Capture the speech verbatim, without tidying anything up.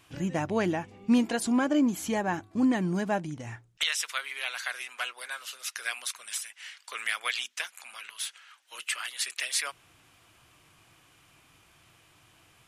Rida abuela, mientras su madre iniciaba una nueva vida. Ella se fue a vivir a la Jardín Balbuena, nosotros nos quedamos con este, con mi abuelita, como a los ocho años, siete años.